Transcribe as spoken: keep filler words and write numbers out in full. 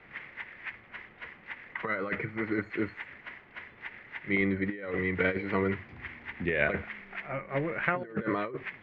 Right, like if if if me and Nvidia or me and Bash or something. Yeah. Like, I, I, how? Them out.